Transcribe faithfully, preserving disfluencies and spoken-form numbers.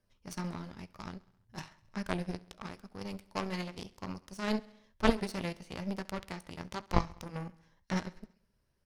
ja samaan aikaan äh, aika lyhyt aika, kuitenkin kolme neljä viikkoa, mutta sain paljon kyselyitä siitä, mitä podcastille on tapahtunut. Äh,